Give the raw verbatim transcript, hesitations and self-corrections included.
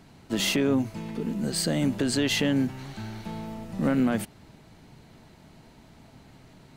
The shoe, put it in the same position, run my